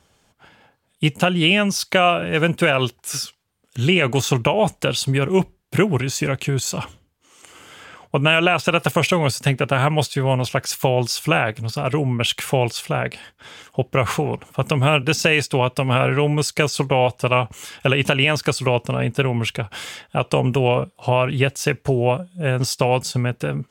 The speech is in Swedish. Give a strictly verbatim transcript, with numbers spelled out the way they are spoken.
italienska eventuellt legosoldater som gör uppror i Syrakusa. Och när jag läste detta första gången så tänkte jag att det här måste ju vara någon slags false flag, någon sån här romersk false flag operation. För att de här, det sägs då att de här romerska soldaterna, eller italienska soldaterna, inte romerska, att de då har gett sig på en stad som heter